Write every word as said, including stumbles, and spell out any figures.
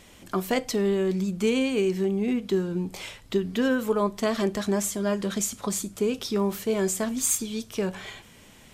En fait, euh, l'idée est venue de, de deux volontaires internationales de réciprocité qui ont fait un service civique